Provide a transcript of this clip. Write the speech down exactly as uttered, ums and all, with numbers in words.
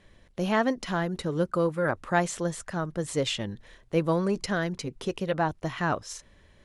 They haven't time to look over a priceless composition. They've only time to kick it about the house.